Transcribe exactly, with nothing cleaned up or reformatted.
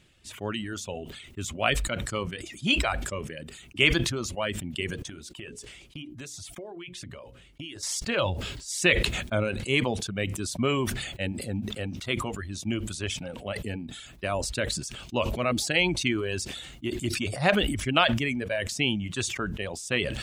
He's forty years old. His wife got COVID. He got COVID, gave it to his wife, and gave it to his kids. He. This is four weeks ago. He is still sick and unable to make this move and and, and take over his new position in, in Dallas, Texas. Look, what I'm saying to you is, if you haven't, if you're not getting the vaccine, you just heard Dale say it.